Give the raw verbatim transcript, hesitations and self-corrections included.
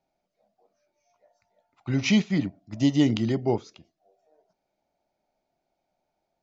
включи фильм где деньги лебовски